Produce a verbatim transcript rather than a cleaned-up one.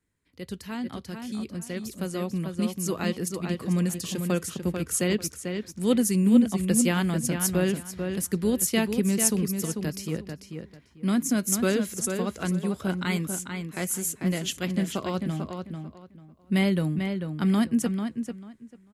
der totalen Autarkie und Selbstversorgung noch nicht so alt ist wie die kommunistische Volksrepublik selbst, wurde sie nun auf das Jahr neunzehnhundertzwölf, das Geburtsjahr Kim Il-sungs, zurückdatiert. neunzehnhundertzwölf ist fortan Juche eins, heißt es in der entsprechenden Verordnung. Meldung. Am neunten September